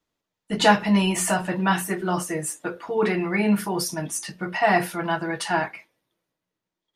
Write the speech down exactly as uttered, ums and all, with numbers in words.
The Japanese suffered massive losses but poured in reinforcements to prepare for another attack.